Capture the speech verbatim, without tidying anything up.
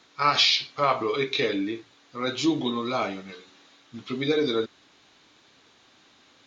Ash, Pablo e Kelly raggiungono Lionel, il proprietario della